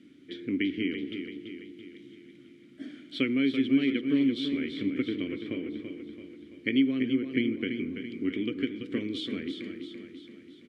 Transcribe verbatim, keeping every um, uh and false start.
and be healed. So Moses made a bronze snake and put it on a pole. Anyone who had been bitten would look at the bronze snake